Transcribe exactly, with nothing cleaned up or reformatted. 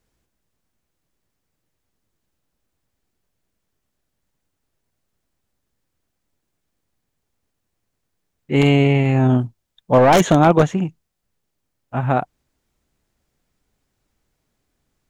Eh, Horizon, algo así. Ajá.